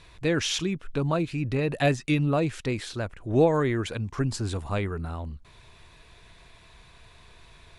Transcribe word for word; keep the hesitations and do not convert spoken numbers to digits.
There sleep the mighty dead as in life they slept, warriors and princes of high renown.